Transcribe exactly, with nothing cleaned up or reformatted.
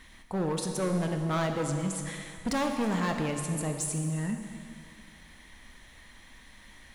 Of course, it's all none of my business, but I feel happier since I've seen her.